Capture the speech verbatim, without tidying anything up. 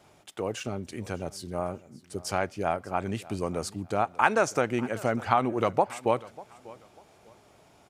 Deutschland international zurzeit ja gerade nicht besonders gut da. Anders dagegen etwa im Kanu- oder Bobsport.